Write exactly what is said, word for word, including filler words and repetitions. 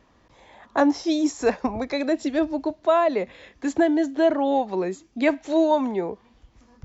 Анфиса, мы когда тебя покупали ты с нами здоровалась я помню